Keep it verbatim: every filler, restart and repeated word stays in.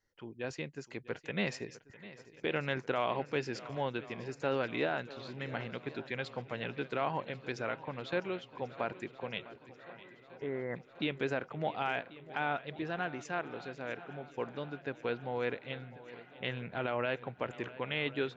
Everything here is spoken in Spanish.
tú ya sientes que perteneces, pero en el trabajo pues es como donde tienes esta dualidad, entonces me imagino que tú tienes compañeros de trabajo, empezar a conocerlos, compartir con ellos eh, y empezar como a, a empieza a analizarlos, a saber como por dónde te puedes mover en, en, a la hora de compartir con ellos,